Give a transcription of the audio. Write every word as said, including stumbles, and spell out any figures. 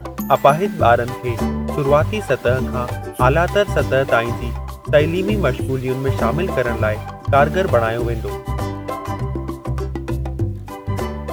अपाहिज ॿारनि खे शुरूआती सतह खां आलातर सतह ताईं जी तइलीमी मश्ग़ूलियुनि में शामिल करण लाइ कारगर बणायो वेंदो।